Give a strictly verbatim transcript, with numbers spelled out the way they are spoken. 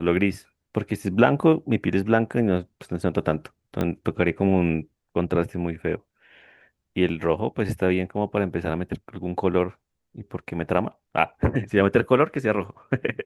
solo gris. Porque si es blanco, mi piel es blanca y no, pues no se nota tanto. Entonces, tocaría como un contraste muy feo. Y el rojo, pues está bien como para empezar a meter algún color. ¿Y por qué me trama? Ah, si voy a meter color, que sea rojo.